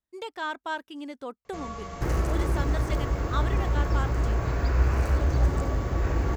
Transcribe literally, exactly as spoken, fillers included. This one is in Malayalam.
എന്റെ കാർ പാർക്കിങ്ങിന് തൊട്ടുമുമ്പിൽ ഒരു സന്ദർശകൻ അവരുടെ കാർ പാർക്ക് ചെയ്തു.